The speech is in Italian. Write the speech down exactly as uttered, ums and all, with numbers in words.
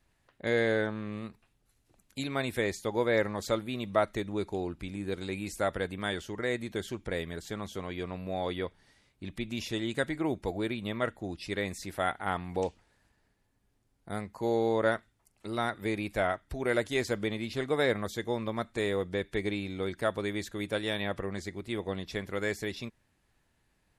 Ehm... Il manifesto, governo, Salvini batte due colpi, leader leghista apre a Di Maio sul reddito e sul Premier, se non sono io non muoio. Il P D sceglie i capigruppo, Guerini e Marcucci, Renzi fa ambo. Ancora La Verità, pure la Chiesa benedice il governo, secondo Matteo e Beppe Grillo, il capo dei vescovi italiani apre un esecutivo con il centrodestra e i cinque